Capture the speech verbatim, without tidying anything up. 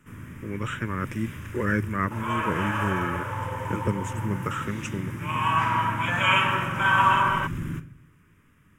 ومدخن عتيد وقاعد مع ابني بقوله انت المفروض ما تدخنش وما